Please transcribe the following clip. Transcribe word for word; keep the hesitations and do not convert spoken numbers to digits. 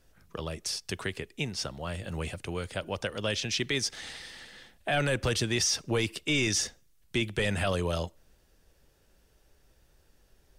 relates to cricket in some way, and we have to work out what that relationship is. Our Nerd Pledger this week is Big Ben Halliwell.